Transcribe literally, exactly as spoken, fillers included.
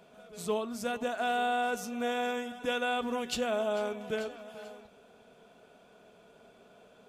زل زده از نی دلم رو کندم،